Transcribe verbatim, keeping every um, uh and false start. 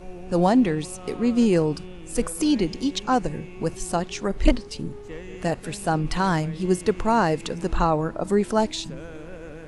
The wonders it revealed succeeded each other with such rapidity that for some time he was deprived of the power of reflection.